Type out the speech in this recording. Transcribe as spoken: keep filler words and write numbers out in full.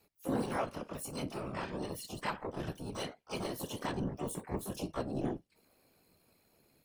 Fu inoltre presidente organo delle società cooperative e delle società di mutuo soccorso cittadino.